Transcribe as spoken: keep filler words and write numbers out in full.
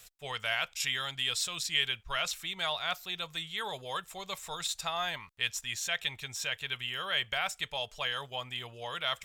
For that, she earned the Associated Press Female Athlete of the Year award for the first time. It's the second consecutive year a basketball player won the award after